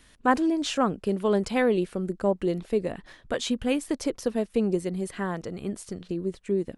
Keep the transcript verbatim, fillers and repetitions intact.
Madeline shrunk involuntarily from the goblin figure, but she placed the tips of her fingers in his hand and instantly withdrew them.